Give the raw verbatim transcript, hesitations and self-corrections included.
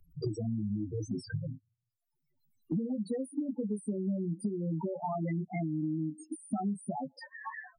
designing a new business for them. We had just made the decision to go all in and sunset